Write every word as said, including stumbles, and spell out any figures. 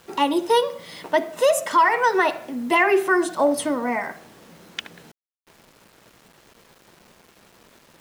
anything, but this card was my very first ultra rare.